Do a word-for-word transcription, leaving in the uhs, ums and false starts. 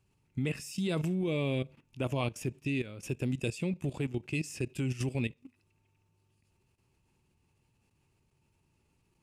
Merci à vous euh, d'avoir accepté euh, cette invitation pour évoquer cette journée.